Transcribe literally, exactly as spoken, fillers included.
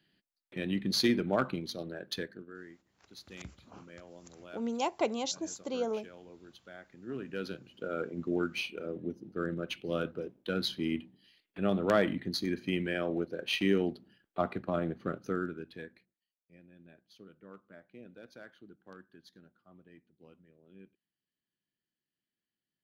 And you can see the markings on that tick are very distinct. The male on the left. У меня, конечно, стрелы. Shell over its back and really doesn't uh, engorge uh, with very much blood, but does feed. And on the right, you can see the female with that shield occupying the front third of the tick. And then that sort of dark back end, that's actually the part that's going to accommodate the blood meal. And it